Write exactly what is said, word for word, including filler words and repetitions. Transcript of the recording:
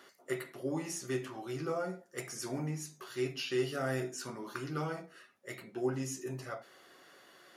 Ekbruis veturiloj, eksonis preĝejaj sonoriloj, ekbolis inter.